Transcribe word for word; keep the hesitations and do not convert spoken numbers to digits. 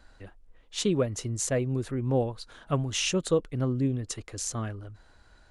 She went insane with remorse and was shut up in a lunatic asylum.